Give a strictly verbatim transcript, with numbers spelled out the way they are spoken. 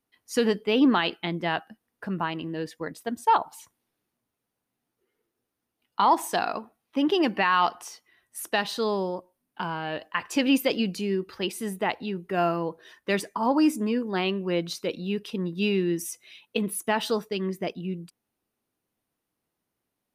so that they might end up combining those words themselves. Also, thinking about special uh, activities that you do, places that you go, there's always new language that you can use in special things that you do.